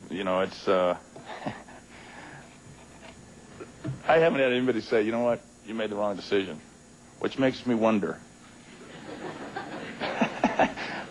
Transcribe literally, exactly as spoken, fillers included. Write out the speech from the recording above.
You know, it's, uh... I haven't had anybody say, you know what, you made the wrong decision, which makes me wonder.